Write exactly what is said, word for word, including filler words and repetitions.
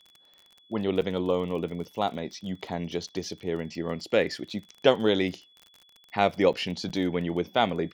when you're living alone or living with flatmates, you can just disappear into your own space, which you don't really have the option to do when you're with family.